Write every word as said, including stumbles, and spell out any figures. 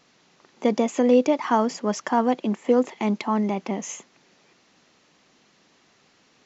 The desolated house was covered in filth and torn letters.